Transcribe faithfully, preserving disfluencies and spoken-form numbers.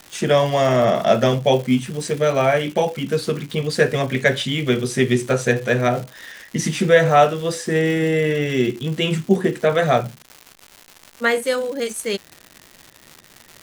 tirar uma, a dar um palpite, você vai lá e palpita sobre quem você é. Tem um aplicativo, aí você vê se está certo ou errado. E se tiver errado, você entende por que que estava errado. Mas eu receio